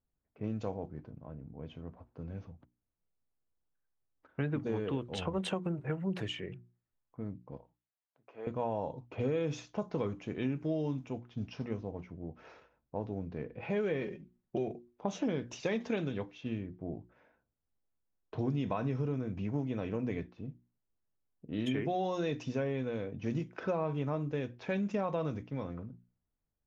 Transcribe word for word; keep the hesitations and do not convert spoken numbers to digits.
개인 작업이든 아니면 외주를 받든 해서. 그런데 뭐 근데 또 어 차근차근 해보면 되지. 그러니까 걔가 걔 스타트가 요즘 일본 쪽 진출이어서 가지고 나도 근데 해외 뭐 사실 디자인 트렌드는 역시 뭐 돈이 많이 흐르는 미국이나 이런 데겠지. 그치? 일본의 디자인은 유니크하긴 한데 트렌디하다는 느낌은 아니거든.